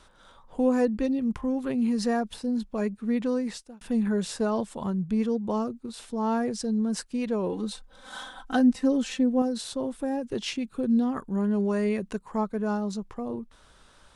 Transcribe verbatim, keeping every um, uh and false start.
who had been improving his absence by greedily stuffing herself on beetle bugs, flies, and mosquitoes, until she was so fat that she could not run away at the crocodile's approach.